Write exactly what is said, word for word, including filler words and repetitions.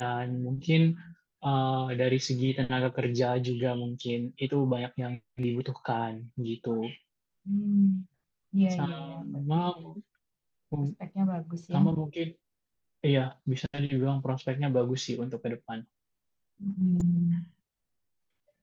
dan mungkin uh, dari segi tenaga kerja juga mungkin itu banyak yang dibutuhkan gitu. Hmm. Iya, sama prospeknya bagus ya. Sama mungkin iya bisa dibilang prospeknya bagus sih untuk ke depan. Hmm.